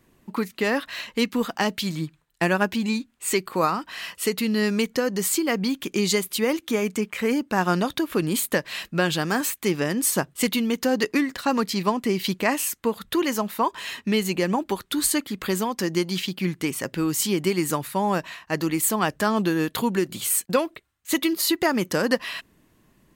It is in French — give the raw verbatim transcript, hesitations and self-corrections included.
Mon coup de cœur est pour Apili. Alors Apili, c'est quoi ? C'est une méthode syllabique et gestuelle qui a été créée par un orthophoniste, Benjamin Stevens. C'est une méthode ultra motivante et efficace pour tous les enfants, mais également pour tous ceux qui présentent des difficultés. Ça peut aussi aider les enfants adolescents atteints de troubles dys. Donc, c'est une super méthode.